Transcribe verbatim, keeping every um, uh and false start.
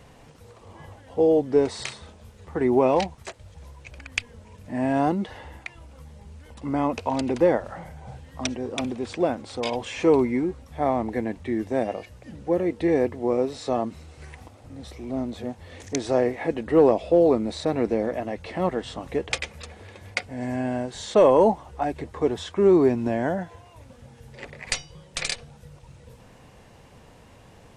hold this pretty well and mount onto there, onto, onto this lens. So I'll show you how I'm going to do that. What I did was, um, this lens here, is I had to drill a hole in the center there and I countersunk it. And so I could put a screw in there